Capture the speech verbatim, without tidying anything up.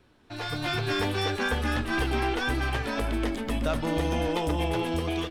Tá bom.